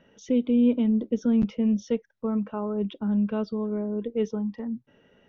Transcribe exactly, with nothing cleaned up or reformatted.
City and Islington Sixth Form College on Goswell Road, Islington.